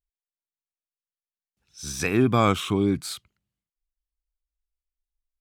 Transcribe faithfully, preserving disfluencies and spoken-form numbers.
Selber schuld.